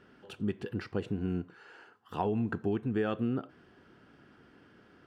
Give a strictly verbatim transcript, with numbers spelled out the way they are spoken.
mit entsprechendem Raum geboten werden.